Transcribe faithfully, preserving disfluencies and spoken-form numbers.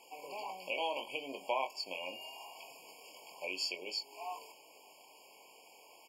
Oh, I'm hitting the box, man. Are you serious?